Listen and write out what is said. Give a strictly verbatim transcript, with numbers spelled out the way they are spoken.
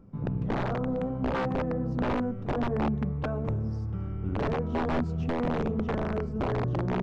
Calendars will turn to dust. Legends change as legends